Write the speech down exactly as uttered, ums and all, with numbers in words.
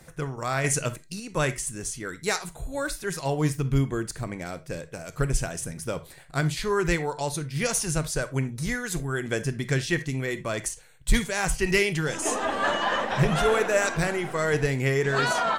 The rise of e-bikes this year. Yeah, of course, there's always the boo-birds coming out to uh, criticize things, though. I'm sure they were also just as upset when gears were invented because shifting made bikes too fast and dangerous. Enjoy that penny farthing, haters.